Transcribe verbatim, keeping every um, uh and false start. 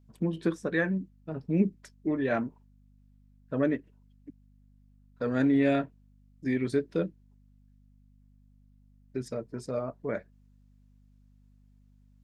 هتموت وتخسر يعني؟ هتموت، قول يا عم. تمانية. تمانية زيرو ستة تسعة تسعة واحد.